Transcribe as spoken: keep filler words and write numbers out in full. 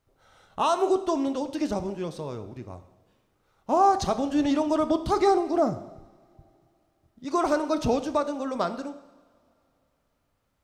아무것도 없는데 어떻게 자본주의랑 싸워요 우리가. 아 자본주의는 이런 거를 못하게 하는구나. 이걸 하는 걸 저주받은 걸로 만드는